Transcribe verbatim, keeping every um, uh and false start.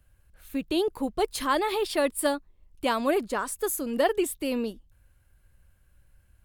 Fitting खूपच छान आहे शर्टचं. त्यामुळे जास्त सुंदर दिसतेय मी.